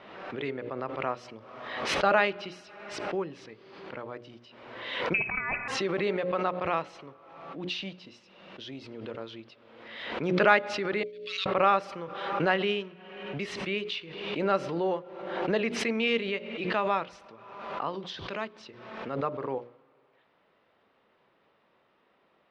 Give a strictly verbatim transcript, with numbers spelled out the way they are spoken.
время понапрасну. Старайтесь с пользой проводить. Не время понапрасну, учитесь жизнью дорожить. Не тратьте время понапрасну на лень, беспечие и на зло, на лицемерие и коварство, а лучше тратьте на добро.